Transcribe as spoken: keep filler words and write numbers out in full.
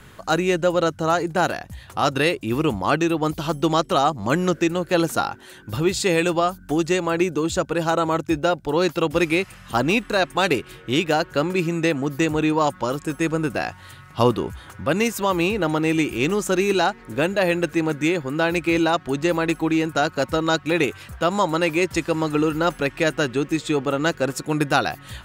ಅರಿಯದವರ ತರ ಇದ್ದಾರೆ. ಆದರೆ ಇವರು ಮಾಡಿರುವಂತಹದ್ದು ಮಾತ್ರ ಮಣ್ಣು ತಿನ್ನೋ ಕೆಲಸ. ಭವಿಷ್ಯ ಹೇಳುವ, ಪೂಜೆ ಮಾಡಿ ದೋಷ ಪರಿಹಾರ ಮಾಡುತ್ತಿದ್ದ ಪುರೋಹಿತರೊಬ್ಬರಿಗೆ ಹನಿ ಟ್ರ್ಯಾಪ್ ಮಾಡಿ ಈಗ ಕಂಬಿ ಹಿಂದೆ ಮುದ್ದೆ ಮುರಿಯುವ ಪರಿಸ್ಥಿತಿ ಬಂದಿದೆ. ಹೌದು, ಬನ್ನಿ ಸ್ವಾಮಿ, ನಮ್ಮನೇಲಿ ಏನೂ ಸರಿ ಇಲ್ಲ, ಗಂಡ ಹೆಂಡತಿ ಮಧ್ಯೆ ಹೊಂದಾಣಿಕೆ ಇಲ್ಲ, ಪೂಜೆ ಮಾಡಿ ಕೊಡಿ ಅಂತ ಖತರ್ನಾಕ್ ಲೇಡಿ ತಮ್ಮ ಮನೆಗೆ ಚಿಕ್ಕಮಗಳೂರಿನ ಪ್ರಖ್ಯಾತ ಜ್ಯೋತಿಷಿಯೊಬ್ಬರನ್ನ ಕರೆಸಿಕೊಂಡಿದ್ದಾಳೆ.